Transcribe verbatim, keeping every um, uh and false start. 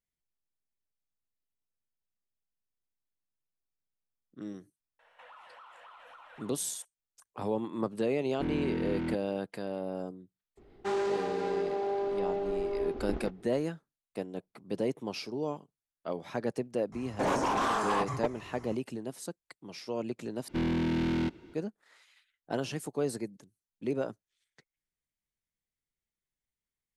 امم بص، هو مبدئيا يعني آه، ك ك آه، يعني ك كبداية، كأنك بداية مشروع أو حاجة تبدأ بيها، إنك ت- تعمل حاجة ليك لنفسك، مشروع ليك لنفسك كده. أنا شايفه كويس جدا. ليه بقى؟